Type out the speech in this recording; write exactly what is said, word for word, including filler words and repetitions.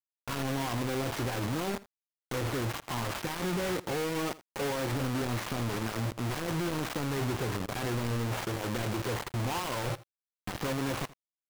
I don't know. I'm going to let you guys know if it's on Saturday or or it's going to be on Sunday. Now, it's going to be on Sunday because of Saturday and stuff like that, because tomorrow, I'm filming this